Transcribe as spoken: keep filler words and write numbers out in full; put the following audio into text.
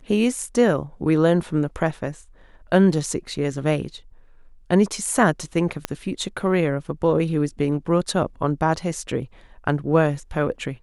He is still, we learn from the preface, under six years of age, and it is sad to think of the future career of a boy who is being brought up on bad history and worse poetry.